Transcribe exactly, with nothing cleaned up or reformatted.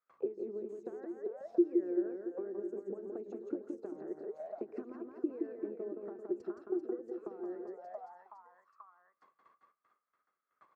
is you would start here, or this is one place you could start, and come up here and go across the top of this heart,